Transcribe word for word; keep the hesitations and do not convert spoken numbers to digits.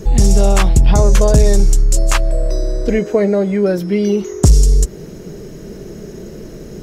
And uh, power button, three point oh U S B.